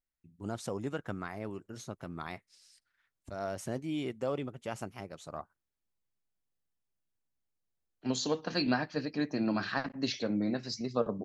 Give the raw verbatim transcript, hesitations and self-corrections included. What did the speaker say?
منافسه، والليفر كان معاه والارسنال كان معاه. فالسنه دي الدوري ما كانش احسن حاجه بصراحه. بص، بتفق معاك في فكره انه ما حدش كان بينافس ليفربول